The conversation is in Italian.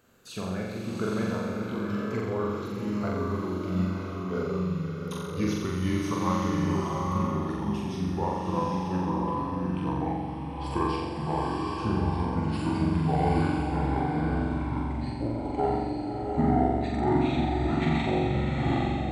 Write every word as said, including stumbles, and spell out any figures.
che ti permetta eventualmente a volte di fare un po' di, eh, di esperienza anche di lavorativa, e questo si riparte tramite quello che si chiama stress ottimale, cioè quindi stress ottimale è un po' stress necessario